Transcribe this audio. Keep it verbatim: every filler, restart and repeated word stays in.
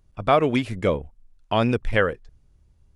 About a week ago, on The Parrot.